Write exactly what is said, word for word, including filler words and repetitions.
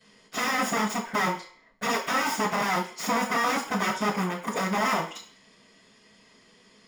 That is also correct, but I also believe she was the most provocative woman that ever lived.